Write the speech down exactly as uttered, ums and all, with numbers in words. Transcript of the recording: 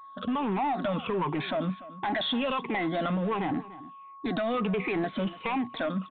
Många av de frågor som engagerat mig genom åren idag befinner sig i centrum